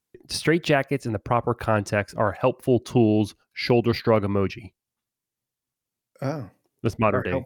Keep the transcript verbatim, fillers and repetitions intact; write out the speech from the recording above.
straitjackets in the proper context are helpful tools, shoulder shrug emoji. Oh. That's modern day.